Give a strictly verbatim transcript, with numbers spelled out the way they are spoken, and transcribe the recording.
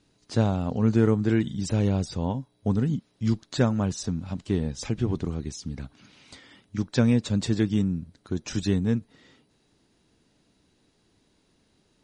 자, 오늘도 여러분들 이사야서 오늘은 육 장 말씀 함께 살펴보도록 하겠습니다. 육 장의 전체적인 그 주제는